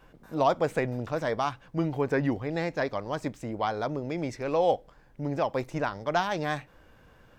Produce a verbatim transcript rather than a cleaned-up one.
ร้อยเปอร์เซ็นต์มึงเข้าใจป่ะมึงควรจะอยู่ให้แน่ใจก่อนว่าสิบสี่วันแล้วมึงไม่มีเชื้อโรคมึงจะออกไปทีหลังก็ได้ไง